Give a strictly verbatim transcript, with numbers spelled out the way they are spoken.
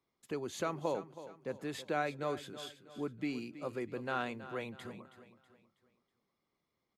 There was some hope that this diagnosis would be of a benign brain tumor.